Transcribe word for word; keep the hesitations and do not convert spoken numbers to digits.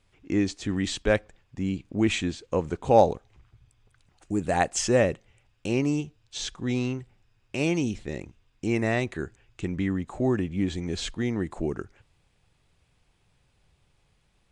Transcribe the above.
is to respect the wishes of the caller. With that said, any screen, anything in Anchor can be recorded using this screen recorder.